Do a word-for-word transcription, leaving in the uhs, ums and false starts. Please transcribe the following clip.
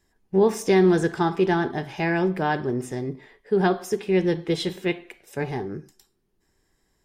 Wulfstan was a confidant of Harold Godwinson, who helped secure the bishopric for him.